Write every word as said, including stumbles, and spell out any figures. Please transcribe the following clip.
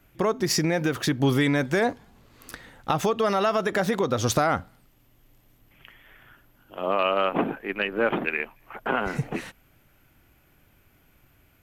πρώτη συνέντευξη που δίνετε αφότου αναλάβατε καθήκοντα, σωστά? Uh, είναι η δεύτερη.